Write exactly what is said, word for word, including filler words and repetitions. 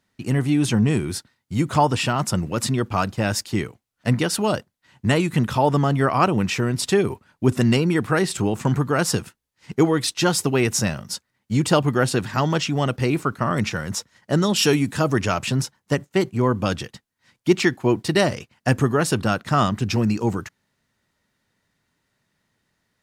Interviews or news, you call the shots on what's in your podcast queue. And guess what? Now you can call them on your auto insurance too, with the Name Your Price tool from Progressive. It works just the way it sounds. You tell Progressive how much you want to pay for car insurance, and they'll show you coverage options that fit your budget. Get your quote today at progressive dot com to join the over